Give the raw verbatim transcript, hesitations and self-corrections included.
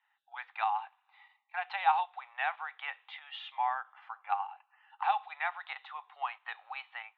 with God. Can I tell you, I hope we never get too smart for God. I hope we never get to a point that we think